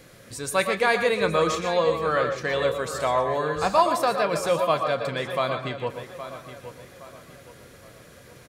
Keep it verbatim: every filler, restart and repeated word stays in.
Is this like a guy getting emotional over a trailer for Star Wars? I've always thought that was so fucked up to make fun of people.